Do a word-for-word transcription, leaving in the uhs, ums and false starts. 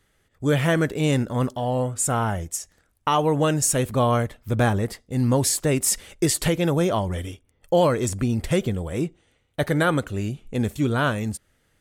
We're hammered in on all sides. Our one safeguard, the ballot, in most states is taken away already, or is being taken away. Economically, in a few lines,